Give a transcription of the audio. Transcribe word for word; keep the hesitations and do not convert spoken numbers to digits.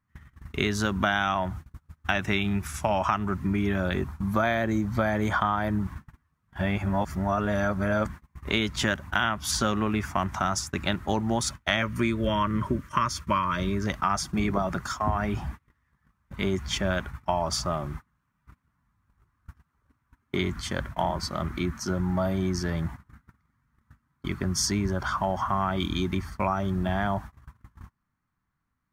is about, I think, four hundred meter. It's very very high. Hey, it's just absolutely fantastic, and almost everyone who passed by, they ask me about the kite. It's just awesome. It's just awesome. It's amazing. You can see that how high it is flying now.